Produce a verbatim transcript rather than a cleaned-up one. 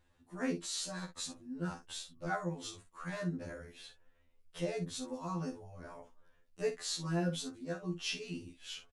Great sacks of nuts, barrels of cranberries, kegs of olive oil, thick slabs of yellow cheese,